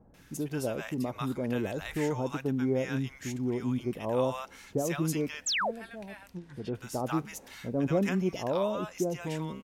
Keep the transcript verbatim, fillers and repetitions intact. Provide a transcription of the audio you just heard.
Wieder soweit, wir machen wieder eine Live-Show, heute bei mir im Studio Ingrid Auer. Servus Ingrid. Ja, dass du da bist. Meine Damen und Herren, Ingrid Auer ist ja schon